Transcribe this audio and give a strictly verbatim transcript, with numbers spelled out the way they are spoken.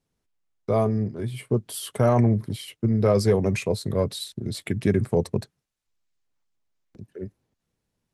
Dann, ich würde, keine Ahnung, ich bin da sehr unentschlossen gerade. Ich gebe dir den Vortritt. Okay.